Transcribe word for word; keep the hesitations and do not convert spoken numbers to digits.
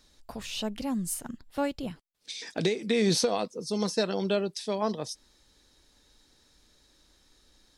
Korsa gränsen. Vad är det? Ja, det, det är ju så att alltså, om man ser det, om det är två andra